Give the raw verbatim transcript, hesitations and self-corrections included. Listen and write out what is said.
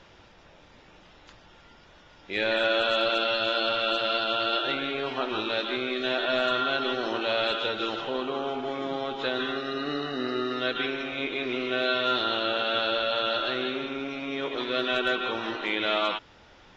يا أيها الذين آمنوا لا تدخلوا بيوت النبي إلا أن يؤذن لكم إلى